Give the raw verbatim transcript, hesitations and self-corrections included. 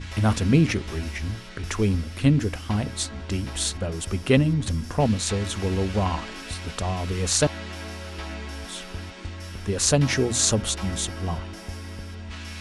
In that immediate region, between the kindred heights and deeps, those beginnings and promises will arise that are the essentials, the essential substance of life.